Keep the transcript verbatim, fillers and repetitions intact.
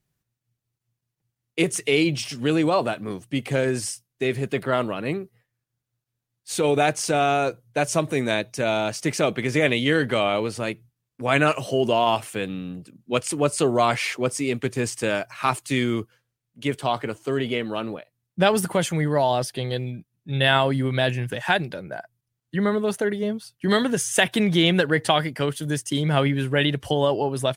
it's aged really well, that move, because they've hit the ground running. So that's uh, that's something that uh, sticks out, because again, a year ago I was like, why not hold off? And what's what's the rush? What's the impetus to have to give Tocchet a thirty game runway? That was the question we were all asking, and now you imagine if they hadn't done that. You remember those thirty games? Do you remember the second game that Rick Tocchet coached of this team, how he was ready to pull out what was left